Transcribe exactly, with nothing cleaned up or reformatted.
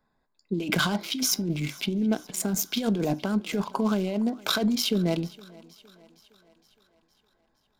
Les graphismes du film s'inspirent de la peinture coréenne traditionnelle.